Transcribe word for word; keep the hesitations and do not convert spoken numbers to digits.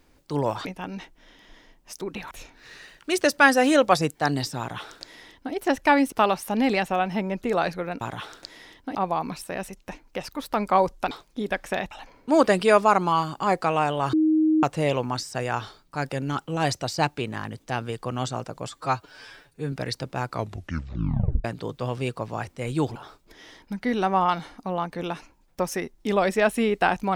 tuloa tänne studioon. Mistäs päin sä hilpasit tänne, Saara? No itse asiassa kävin talossa neljänsadan hengen tilaisuuden Saara. No, avaamassa ja sitten keskustan kautta kiitokseen. Muutenkin on varmaan aika lailla heilumassa ja kaikenlaista säpinää nyt tämän viikon osalta, koska ympäristöpääkaupunki lentuu tuohon viikonvaihteen juhlaan. No kyllä vaan, ollaan kyllä tosi iloisia siitä, että